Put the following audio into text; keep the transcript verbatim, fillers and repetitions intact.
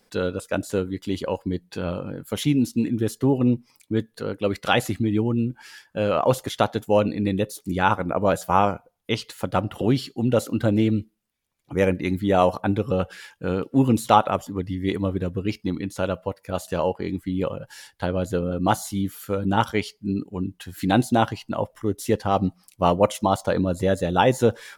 äh, das Ganze wirklich auch mit äh, verschiedensten Investoren mit, äh, glaube ich, dreißig Millionen äh, ausgestattet worden in den letzten Jahren. Aber es war echt verdammt ruhig um das Unternehmen, während irgendwie ja auch andere äh, Uhren-Startups, über die wir immer wieder berichten im Insider-Podcast, ja auch irgendwie äh, teilweise massiv äh, Nachrichten und Finanznachrichten auch produziert haben, war Watchmaster immer sehr, sehr leise.